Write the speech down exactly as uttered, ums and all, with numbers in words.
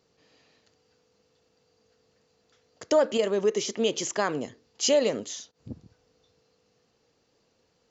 Кто первый вытащит меч из камня? Челлендж!